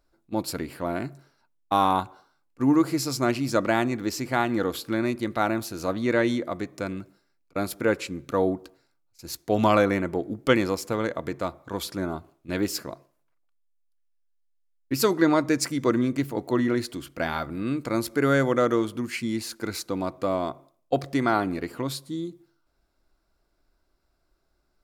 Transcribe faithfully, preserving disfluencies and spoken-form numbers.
moc rychle a průduchy se snaží zabránit vysychání rostliny, tím pádem se zavírají, aby ten transpirační proud se zpomalili nebo úplně zastavili, aby ta rostlina nevyschla. Když jsou klimatické podmínky v okolí listu správné, transpiruje voda do vzduší skrz stomata optimální rychlostí